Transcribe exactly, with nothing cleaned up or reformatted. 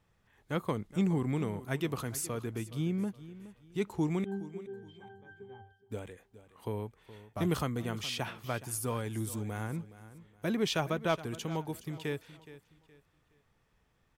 نکن این هورمونو اگه بخوایم ساده بگیم یک هورمون داره. خب نمیخوام بگم شهوت زا لزومن، ولی به شهوت ربط داره، چون ما گفتیم که